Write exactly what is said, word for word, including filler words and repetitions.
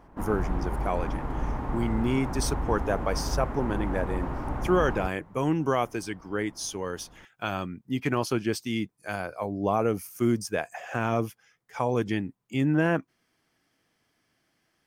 versions of collagen. We need to support that by supplementing that in through our diet. Bone broth is a great source. Um, you can also just eat uh, a lot of foods that have collagen in that.